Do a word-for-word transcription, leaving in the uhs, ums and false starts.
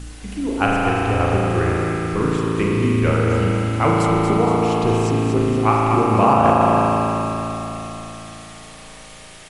If you ask a cabin brain, first thing he does, he outs to watch to see what he's off to buy.